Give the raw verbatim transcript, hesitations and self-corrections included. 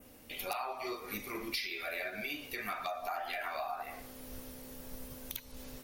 L'audio riproduceva realmente una battaglia navale.